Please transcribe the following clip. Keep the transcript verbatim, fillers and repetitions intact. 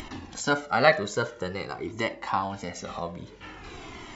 surf I like to surf the net lah, if that counts as a hobby.